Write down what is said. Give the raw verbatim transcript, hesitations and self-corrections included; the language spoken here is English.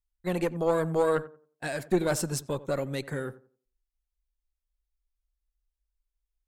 we're going to get more and more uh, through the rest of this book that'll make her